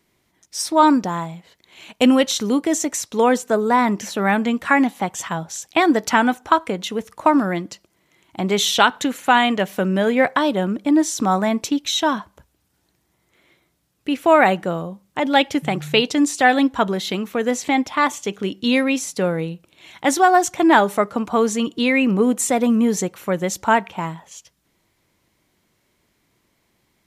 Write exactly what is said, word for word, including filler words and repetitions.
Swan Dive, in which Lucas explores the land surrounding Carnifex House and the town of Pockage with Cormorant, and is shocked to find a familiar item in a small antique shop. Before I go, I'd like to thank Phaeton Starling Publishing for this fantastically eerie story, as well as Cannell for composing eerie mood-setting music for this podcast.